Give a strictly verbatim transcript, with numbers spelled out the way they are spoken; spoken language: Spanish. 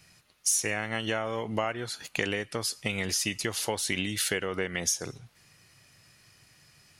Se han hallado varios esqueletos en el sitio fosilífero de Messel.